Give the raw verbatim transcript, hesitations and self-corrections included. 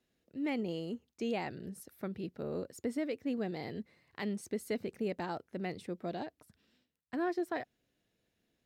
many D Ms from people, specifically women, and specifically about the menstrual products. And I was just like,